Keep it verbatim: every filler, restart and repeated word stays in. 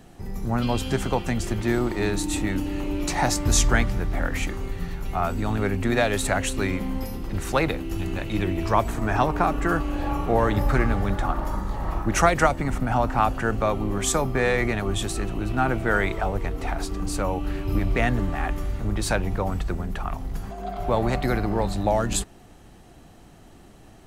One of the most difficult things to do is to test the strength of the parachute. Uh, the only way to do that is to actually inflate it. Either you drop it from a helicopter or you put it in a wind tunnel. We tried dropping it from a helicopter, but we were so big and it was just, it was not a very elegant test. And so we abandoned that and we decided to go into the wind tunnel. Well, we had to go to the world's largest